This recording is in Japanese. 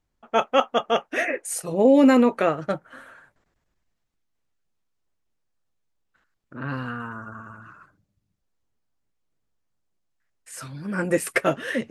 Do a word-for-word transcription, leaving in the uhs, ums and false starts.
そうなのか。ああ、そうなんですか。